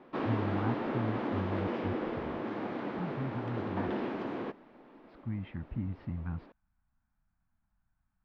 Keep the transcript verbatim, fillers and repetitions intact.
Squeeze your P C mouse.